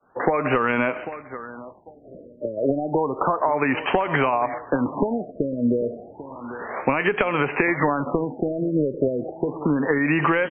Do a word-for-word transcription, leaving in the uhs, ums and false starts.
plugs are in it. Uh, when I go to cut all these plugs off and finish sand this, when I get down to the stage where I'm finish sanding with like sixty and eighty grit,